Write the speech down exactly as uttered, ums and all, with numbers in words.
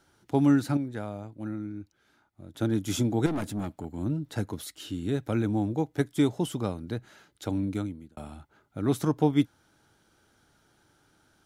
보물상자 오늘 전해주신 곡의 마지막 곡은 차이콥스키의 발레 모음곡 백조의 호수 가운데 정경입니다. 로스트로포비치